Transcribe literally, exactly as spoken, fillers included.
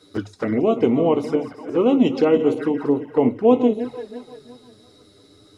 Втамувати морси, зелений чай без цукру, компоти.